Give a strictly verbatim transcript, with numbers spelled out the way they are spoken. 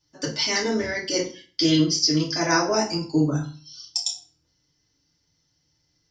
at the Pan American Games to Nicaragua and Cuba.